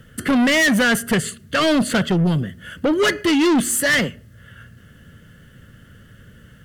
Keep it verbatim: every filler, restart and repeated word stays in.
commands us to stone such a woman. But what do you say?